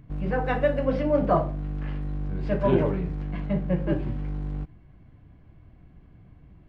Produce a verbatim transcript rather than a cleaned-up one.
Quizá o cartel de Musimundo se pongo.